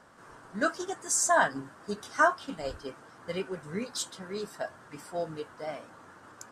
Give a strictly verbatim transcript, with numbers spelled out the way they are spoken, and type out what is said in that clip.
Looking at the sun, he calculated that it would reach Tarifa before midday.